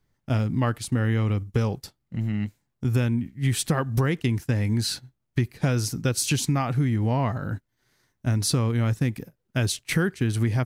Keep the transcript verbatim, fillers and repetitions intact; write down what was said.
uh, Marcus Mariota built, mm-hmm. then you start breaking things because that's just not who you are. And so, you know, I think as churches, we have